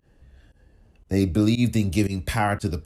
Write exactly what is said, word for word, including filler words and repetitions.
They believed in giving power to the